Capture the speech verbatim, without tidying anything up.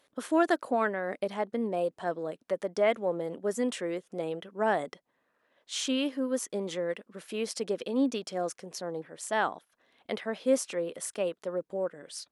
Before the coroner, it had been made public that the dead woman was in truth named Rudd. She who was injured refused to give any details concerning herself, and her history escaped the reporters.